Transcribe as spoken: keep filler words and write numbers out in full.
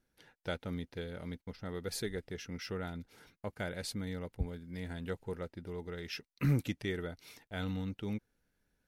Tehát amit, amit most már a beszélgetésünk során akár eszmei alapon, vagy néhány gyakorlati dologra is kitérve elmondtunk,